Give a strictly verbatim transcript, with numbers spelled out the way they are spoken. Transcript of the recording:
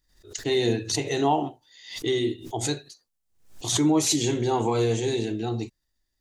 très, très énorme. Et en fait, parce que moi aussi, j'aime bien voyager, j'aime bien découvrir